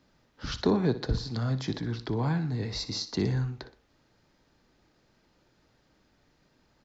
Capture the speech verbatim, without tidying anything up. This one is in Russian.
что это значит виртуальный ассистент